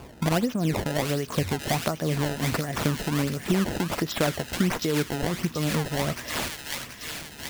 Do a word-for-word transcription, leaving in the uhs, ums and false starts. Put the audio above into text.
But I just wanted to say that really quickly because I thought that was very interesting to me. Raheem seeks to strike a peace deal with the white people in Israel.